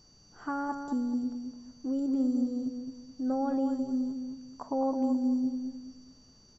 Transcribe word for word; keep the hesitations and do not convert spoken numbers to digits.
Harky, Willie, Nolly, Comi.